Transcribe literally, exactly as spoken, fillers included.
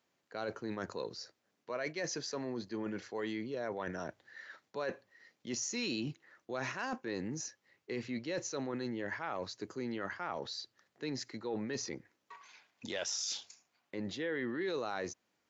Gotta clean my clothes. But I guess if someone was doing it for you, yeah, why not? But you see, what happens if you get someone in your house to clean your house, things could go missing. Yes. And Jerry realized